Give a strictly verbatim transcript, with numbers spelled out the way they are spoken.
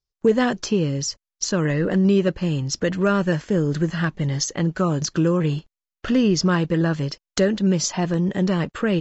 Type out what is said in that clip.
without tears, sorrow and neither pains but rather filled with happiness and God's glory. Please my beloved, don't miss heaven, and I pray